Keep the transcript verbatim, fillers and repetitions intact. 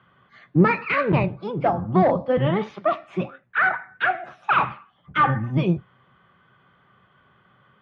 Mae angen iddo fod yn yr ysbyty ar amser ar ddydd.